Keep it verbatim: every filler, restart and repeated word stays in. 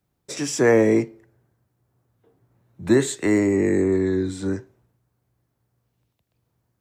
let's just say this is